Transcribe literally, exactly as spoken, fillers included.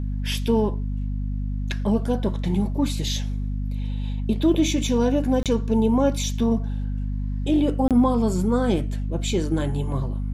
что локоток-то не укусишь. И тут еще человек начал понимать, что или он мало знает, вообще знаний мало,